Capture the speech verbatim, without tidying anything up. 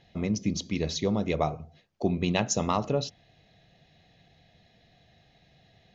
elements d'inspiració medieval, combinats amb altres